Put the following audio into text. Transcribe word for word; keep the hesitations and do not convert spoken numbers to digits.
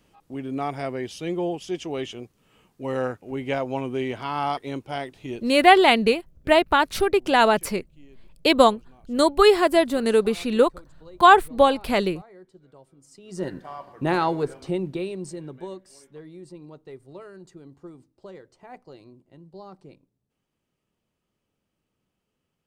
We did not have a single situation where we got one of the high impact hits. নেদারল্যান্ডে প্রায় পাঁচশোটি club আছে এবং নব্বই হাজার জনেরও বেশি লোক কর্ফবল খেলে। Season. Now, with ten games in the books, they're using what they've learned to improve player tackling and blocking.